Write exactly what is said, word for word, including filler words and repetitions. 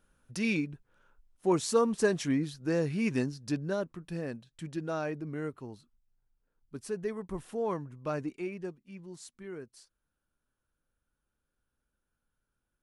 Indeed, for some centuries the heathens did not pretend to deny the miracles, but said they were performed by the aid of evil spirits.